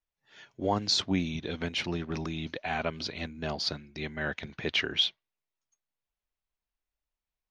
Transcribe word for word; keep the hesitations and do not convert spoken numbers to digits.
One Swede eventually relieved Adams and Nelson, the American pitchers.